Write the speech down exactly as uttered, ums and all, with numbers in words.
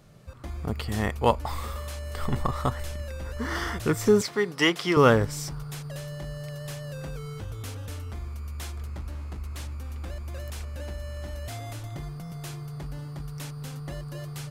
Okay, well, come on. This is ridiculous.